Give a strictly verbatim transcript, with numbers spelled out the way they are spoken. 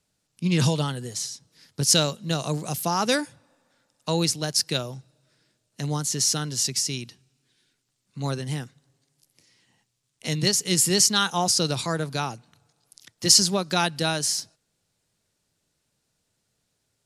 You need to hold on to this. But so, no, a, a father always lets go and wants his son to succeed more than him. And this is this not also the heart of God? This is what God does